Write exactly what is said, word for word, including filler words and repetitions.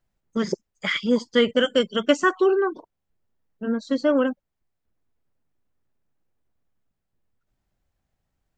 Pues ay, estoy, creo que, creo que es Saturno, pero no estoy segura.